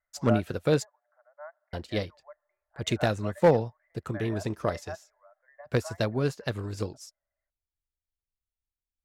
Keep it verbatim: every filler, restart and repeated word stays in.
money for the first in nineteen ninety-eight. By two thousand four, the company was in crisis. It posted their worst ever results.